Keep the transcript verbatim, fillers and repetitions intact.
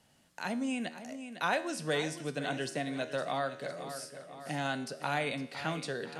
I mean, I mean, I was raised with an understanding that there are ghosts, and I encountered